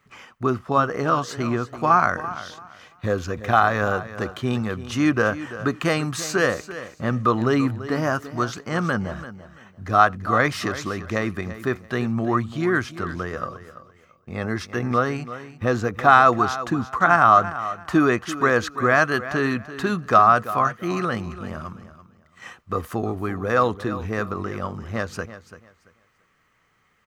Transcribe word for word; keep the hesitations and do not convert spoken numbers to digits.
with what else he acquires. Hezekiah, the king of Judah, became sick and believed death was imminent. God graciously gave him fifteen more years to live. Interestingly, Hezekiah was too proud to express gratitude to God for healing him. Before we rail too heavily on Hezekiah,